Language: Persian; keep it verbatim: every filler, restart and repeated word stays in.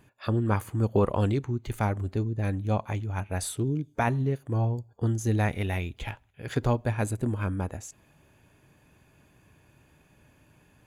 همون مفهوم قرآنی بود که فرموده بودن یا ایها الرسول بلغ ما انزل الیک، خطاب به حضرت محمد است.